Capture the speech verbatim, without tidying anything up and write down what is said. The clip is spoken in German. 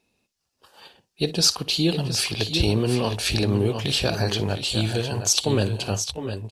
Wir diskutieren viele Themen und viele mögliche alternative Instrumente.